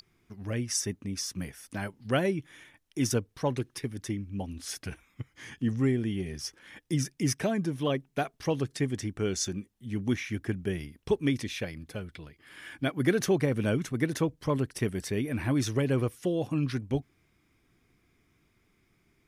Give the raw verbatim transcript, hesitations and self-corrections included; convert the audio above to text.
Ray Sidney Smith. Now, Ray is a productivity monster. He really is. He's, he's kind of like that productivity person you wish you could be. Put me to shame, totally. Now, we're going to talk Evernote. We're going to talk productivity and how he's read over four hundred books.